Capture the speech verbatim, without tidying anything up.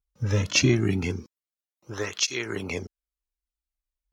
They're cheering him. They're cheering him.